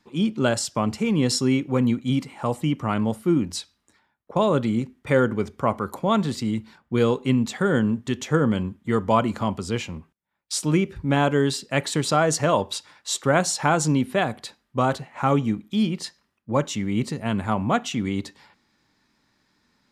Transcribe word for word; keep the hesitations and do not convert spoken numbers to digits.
Eat less spontaneously when you eat healthy primal foods. Quality, paired with proper quantity, will in turn determine your body composition. Sleep matters, exercise helps, stress has an effect, but how you eat, what you eat, and how much you eat